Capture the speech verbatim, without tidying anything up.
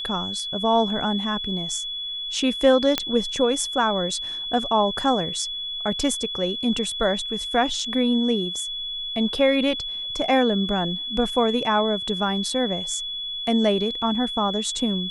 cause of all her unhappiness. She filled it with choice flowers of all colors, artistically interspersed with fresh green leaves, and carried it to Erlenbrunn before the hour of divine service, and laid it on her father's tomb.